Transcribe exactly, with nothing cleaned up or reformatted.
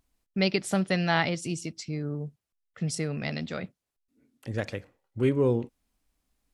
make it something that is easy to consume and enjoy. Exactly. We will